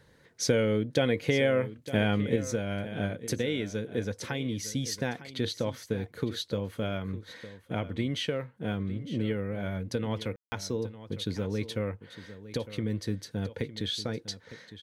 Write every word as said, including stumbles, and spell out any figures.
So Dunacair um, is a, uh, today is a is a tiny sea stack just off the coast of um, Aberdeenshire, um, near uh, Dunnottar Castle, which is a later documented uh, Pictish site.